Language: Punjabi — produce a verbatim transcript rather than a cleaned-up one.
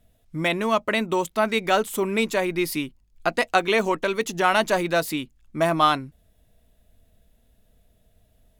ਮੈਨੂੰ ਆਪਣੇ ਦੋਸਤਾਂ ਦੀ ਗੱਲ ਸੁਣਨੀ ਚਾਹੀਦੀ ਸੀ ਅਤੇ ਅਗਲੇ ਹੋਟਲ ਵਿੱਚ ਜਾਣਾ ਚਾਹੀਦਾ ਸੀ। ਮਹਿਮਾਨ